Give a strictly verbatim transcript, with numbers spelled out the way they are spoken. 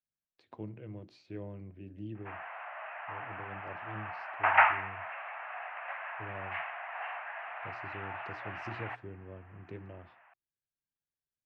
Die Grundemotionen wie Liebe oder eben auch Angst oder, oder weißt du, so, dass wir uns sicher fühlen wollen und demnach